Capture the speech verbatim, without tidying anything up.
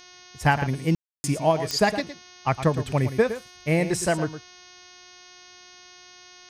It's happening in D C August second, October twenty-fifth, and December